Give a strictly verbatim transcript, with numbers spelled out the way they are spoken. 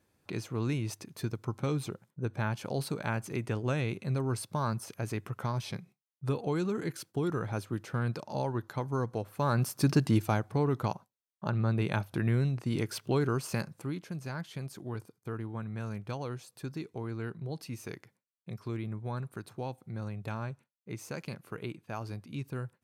is released to the proposer. The patch also adds a delay in the response as a precaution. The Euler exploiter has returned all recoverable funds to the DeFi protocol. On Monday afternoon, the exploiter sent three transactions worth thirty-one million dollars to the Euler multisig, including one for twelve million D A I, a second for eight thousand Ether,